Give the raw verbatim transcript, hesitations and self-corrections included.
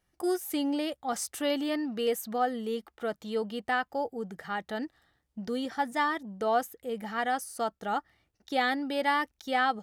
रिङ्कू सिंहले Australian baseball league प्रतियोगिताको उद्घाटन दुई हजार दस एघार सत्र क्यानबेरा क्याब